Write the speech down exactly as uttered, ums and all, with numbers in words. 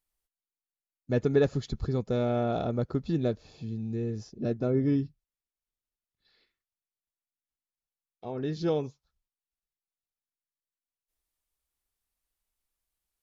Mais attends, mais là, faut que je te présente à, à ma copine, la punaise, la dinguerie. En légende.